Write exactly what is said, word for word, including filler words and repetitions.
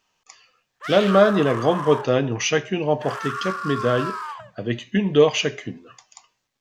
L'Allemagne et la Grande-Bretagne ont chacune remporté quatre médailles, avec une d'or chacune.